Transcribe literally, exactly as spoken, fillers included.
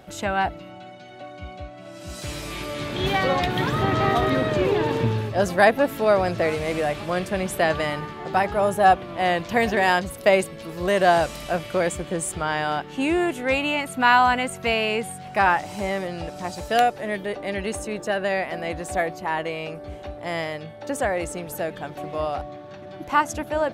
show up. It was right before one thirty, maybe like one twenty-seven. The bike rolls up and turns around, his face lit up, of course, with his smile. Huge, radiant smile on his face. Got him and Pastor Philip introdu introduced to each other, and they just started chatting and just already seemed so comfortable. Pastor Philip